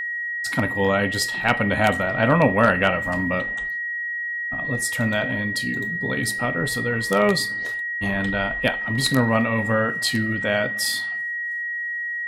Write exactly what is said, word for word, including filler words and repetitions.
It's kind of cool. I just happen to have that. I don't know where I got it from, but uh, let's turn that into blaze powder. So there's those. And uh, yeah, I'm just going to run over to that